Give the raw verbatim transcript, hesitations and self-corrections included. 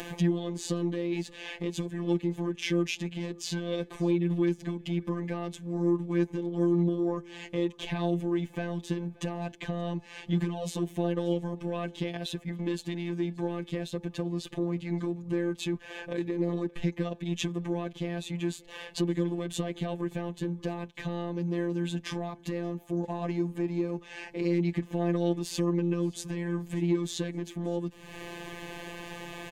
you on Sundays. And so if you're looking for a church to get uh, acquainted with, go deeper in God's Word with, and learn more at calvary fountain dot com. You can also find all of our broadcasts. If you've missed any of the broadcasts up until this point, you can go there to uh, not only pick up each of the broadcasts. You just simply go to the website calvary fountain dot com, and there there's a drop down for audio, video, and you can find all the sermon notes there, video segments from all the